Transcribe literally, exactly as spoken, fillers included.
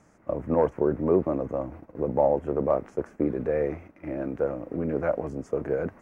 of northward movement of the, the bulge at about six feet a day, and uh, we knew that wasn't so good.